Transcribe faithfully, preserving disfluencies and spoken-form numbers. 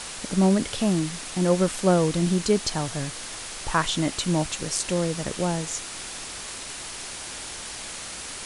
But the moment came and overflowed, and he did tell her, passionate, tumultuous story that it was.